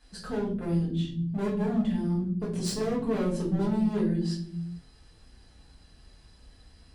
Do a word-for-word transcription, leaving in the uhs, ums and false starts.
This Cold Branch, no boomtown, but the slow growth of many years.